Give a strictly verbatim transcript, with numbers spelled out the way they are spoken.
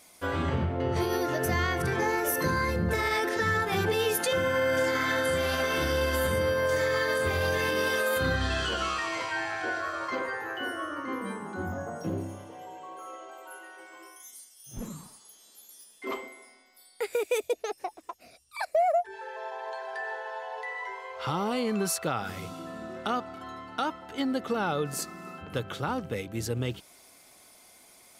High in the sky, up, up in the clouds, the cloud babies are making